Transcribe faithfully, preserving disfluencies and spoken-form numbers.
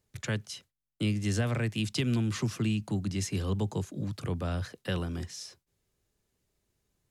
počať niekde zavretý v temnom šuflíku, kde si hlboko v útrobách el em es.